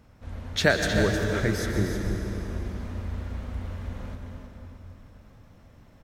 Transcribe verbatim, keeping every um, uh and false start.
Chatsworth High School.